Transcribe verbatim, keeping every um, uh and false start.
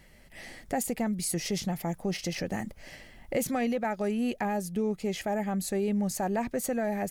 دست کم بیست و شش نفر کشته شدند. اسماعیل بقایی از دو کشور همسایه مسلح به سلاح